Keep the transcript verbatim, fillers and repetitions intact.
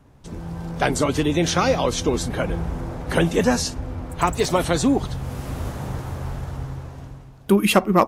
Dann solltet ihr den Schrei ausstoßen können. Könnt ihr das? Habt ihr es mal versucht? Du, ich habe überhaupt